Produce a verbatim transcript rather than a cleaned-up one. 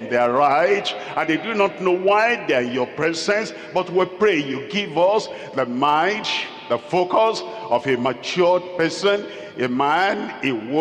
They are right, and they do not know why they are in your presence. But we pray you give us the mind, the focus of a matured person, a man, a woman.